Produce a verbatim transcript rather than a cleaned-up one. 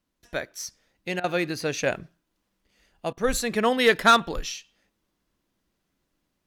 aspects in Avodas Hashem. A person can only accomplish